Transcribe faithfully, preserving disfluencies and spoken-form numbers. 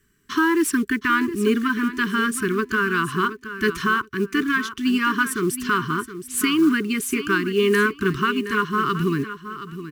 आहारसङ्कटान् निर्वहन्तः सर्वकाराः तथा अन्ताराष्ट्रियाः संस्थाः सेन् वर्यस्य कार्येण प्रभाविताः अभवन्।